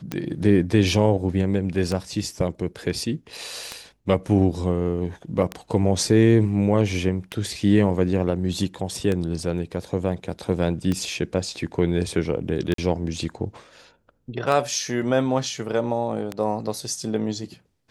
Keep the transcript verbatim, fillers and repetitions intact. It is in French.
des, des, des genres ou bien même des artistes un peu précis. Bah pour, euh, bah pour commencer, moi j'aime tout ce qui est, on va dire, la musique ancienne, les années quatre-vingts, quatre-vingt-dix. Je sais pas si tu connais ce genre, les, les genres musicaux. Grave, je suis, même moi, je suis vraiment euh, dans, dans ce style de musique.